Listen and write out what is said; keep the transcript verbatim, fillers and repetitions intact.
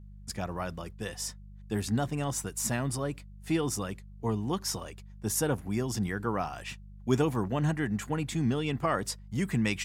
it's got a ride like this. There's nothing else that sounds like, feels like, or looks like the set of wheels in your garage. With over one hundred twenty-two million parts, you can make